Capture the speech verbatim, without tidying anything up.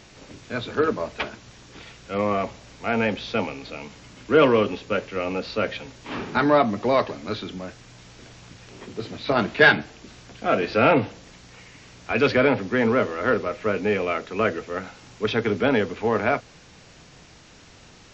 Yes, I heard about that. Oh, uh, my name's Simmons. I'm railroad inspector on this section. I'm Rob McLaughlin. This is my... This is my son, Ken. Howdy, son. I just got in from Green River. I heard about Fred Neal, our telegrapher. Wish I could have been here before it happened.